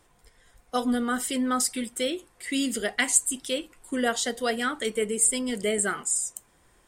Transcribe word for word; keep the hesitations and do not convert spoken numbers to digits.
Ornements finement sculptés, cuivre astiqué, couleurs chatoyantes étaient des signes d'aisance.